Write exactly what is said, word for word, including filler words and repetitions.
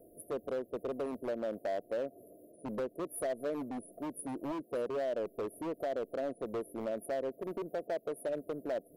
aceste proiecte trebuie implementate decât să avem discuții ulterioare pe fiecare tranșă de finanțare, când din păcate s-a întâmplat.